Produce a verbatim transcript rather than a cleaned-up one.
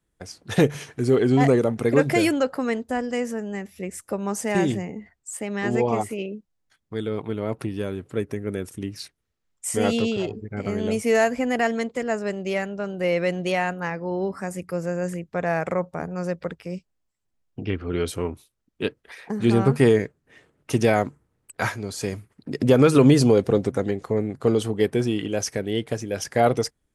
Eso, eso, eso es Ah, una gran creo que hay pregunta. un documental de eso en Netflix. ¿Cómo se Sí, hace? Se me hace que wow, sí. me lo, me lo voy a pillar, yo por ahí tengo Netflix, me va a tocar Sí, en mi mirármelo. ciudad generalmente las vendían donde vendían agujas y cosas así para ropa, no sé por qué. Qué curioso. Eh, Yo siento Ajá. que, que ya, ah, no sé, ya ya no es lo mismo de pronto también con, con los juguetes y, y las canicas y las cartas.